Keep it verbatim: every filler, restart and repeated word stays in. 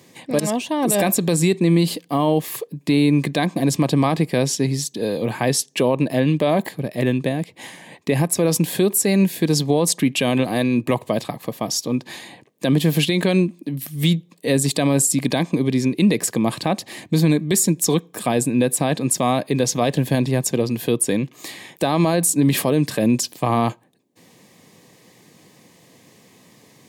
Weil das, oh, schade. Das Ganze basiert nämlich auf den Gedanken eines Mathematikers, der hieß, äh, oder heißt Jordan Ellenberg oder Ellenberg. Der hat zwanzig vierzehn für das Wall Street Journal einen Blogbeitrag verfasst. Und damit wir verstehen können, wie er sich damals die Gedanken über diesen Index gemacht hat, müssen wir ein bisschen zurückreisen in der Zeit, und zwar in das weit entfernte Jahr zwanzig vierzehn. Damals, nämlich voll im Trend, war